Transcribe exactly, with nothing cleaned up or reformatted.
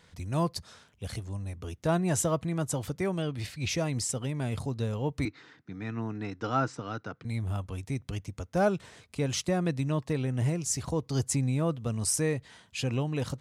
מדינות לכיוון בריטניה. שר הפנים הצרפתי אומר בפגישה עם שרים מהאיחוד האירופי, ממנו נעדרה שרת הפנים הבריטית פריטי פטל, כי על שתי המדינות לנהל שיחות רציניות בנושא שלום לחטופים